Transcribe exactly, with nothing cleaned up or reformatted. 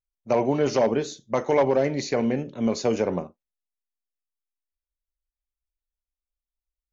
d'algunes obres va col·laborar inicialment amb el seu germà.